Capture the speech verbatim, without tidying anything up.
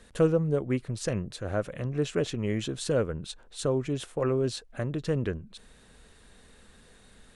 Tell them that we consent to have endless retinues of servants, soldiers, followers, and attendants.